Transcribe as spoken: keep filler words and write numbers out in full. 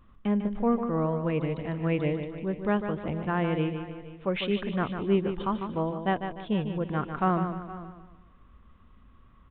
And the poor girl waited and waited with breathless anxiety, for she could not believe it possible that the king would not come.